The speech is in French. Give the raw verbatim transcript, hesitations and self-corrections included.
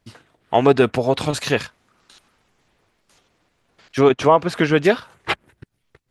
En mode pour retranscrire. Tu vois, tu vois un peu ce que je veux dire?